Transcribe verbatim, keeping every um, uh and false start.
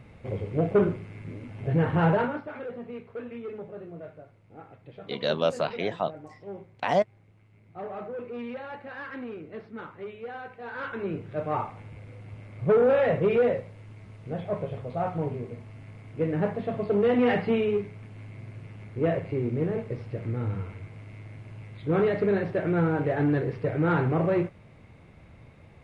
هذا ما استعملته في كلي المفرد المذكر. إجابة صحيحة. أو أقول إياك أعني، اسمع، إياك أعني خطاب، هو هي نشعر تشخصات موجودة. قلنا هالتشخص منين يأتي؟ يأتي من الاستعمال. شلون يأتي من الاستعمال؟ لأن الاستعمال مرة